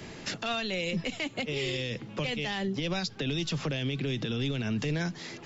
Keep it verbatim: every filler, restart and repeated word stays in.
Ole. Eh, porque ¿Qué tal? Llevas, te lo he dicho fuera de micro y te lo digo en antena,